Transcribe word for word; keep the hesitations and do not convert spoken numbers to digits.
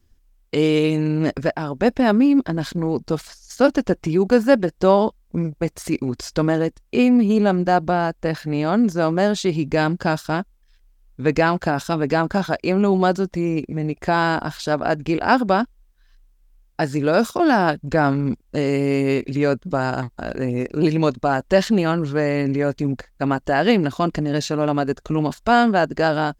והרבה פעמים אנחנו תופסות את התיוג הזה בתור מציאות. זאת אומרת, אם היא למדה בטכניון, זה אומר שהיא גם ככה, וגם ככה, וגם ככה. אם לעומת זאת היא מניקה עכשיו עד גיל ארבע, אז היא לא יכולה גם אה, להיות ב, אה, ללמוד בטכניון ולהיות עם כמה תארים, נכון? כנראה שלא למדת כלום אף פעם, ואת גרה